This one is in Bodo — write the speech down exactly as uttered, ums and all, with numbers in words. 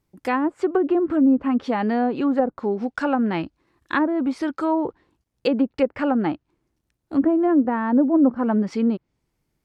गासिबो गेमफोरनि थांखियानो इउजारखौ हुक खालामनाय आरो बिसोरखौ एडिक्टेड खालामनाय। ओंखायनो आं दानो बन्द खालामनोसै नै।